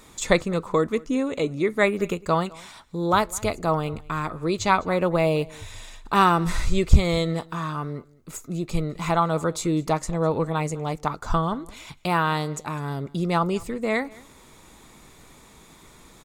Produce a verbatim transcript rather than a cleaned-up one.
striking a chord with you and you're ready to get going, let's get going. Uh, reach out right away. Um, you can, um, you can head on over to ducks in a row organizing life dot com and um, email me through there.